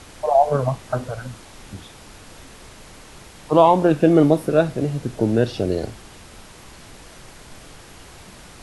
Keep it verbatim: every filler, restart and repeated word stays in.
طول عمر مصر حتى الآن مش. طول عمر الفيلم المصري رايح في ناحية الكوميرشال يعني.